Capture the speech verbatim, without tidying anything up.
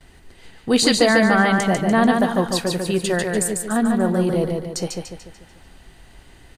We should bear in mind that none of the hopes for the future is unrelated to